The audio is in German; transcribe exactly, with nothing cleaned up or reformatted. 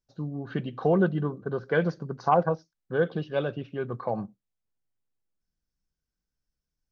du für die Kohle, die du, für das Geld, das du bezahlt hast, wirklich relativ viel bekommen.